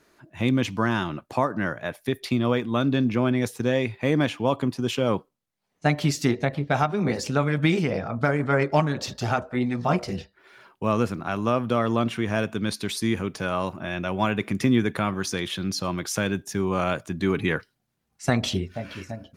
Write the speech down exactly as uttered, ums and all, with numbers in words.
Hamish Brown, partner at fifteen oh eight London, joining us today. Hamish, welcome to the show. Thank you, Steve. Thank you for having me. It's lovely to be here. I'm very, very honored to have been invited. Well, listen, I loved our lunch we had at the Mister C Hotel, and I wanted to continue the conversation, so I'm excited to uh, to do it here. Thank you. Thank you. Thank you.